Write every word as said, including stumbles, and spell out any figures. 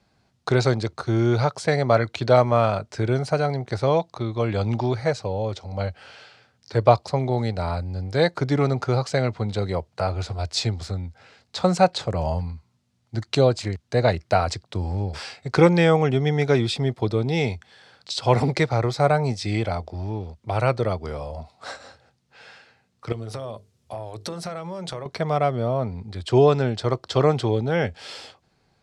그래서 인제 그 학생의 말을 귀담아 들은 사장님께서 그걸 연구해서 정말 대박 성공이 났는데 그 뒤로는 그 학생을 본 적이 없다. 그래서 마치 무슨 천사처럼 느껴질 때가 있다 아직도. 그런 내용을 유미미가 유심히 보더니 "저런 게 바로 사랑이지."라고 말하더라고요. 그러면서 어 어떤 사람은 저렇게 말하면 인제 조언을 저렇 저런 조언을